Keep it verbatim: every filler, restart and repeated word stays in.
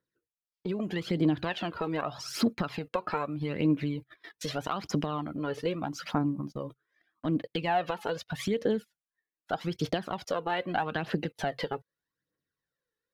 Jugendliche, die nach Deutschland kommen, ja auch super viel Bock haben, hier irgendwie sich was aufzubauen und ein neues Leben anzufangen und so. Und egal, was alles passiert ist, ist auch wichtig, das aufzuarbeiten, aber dafür gibt es halt Therapie.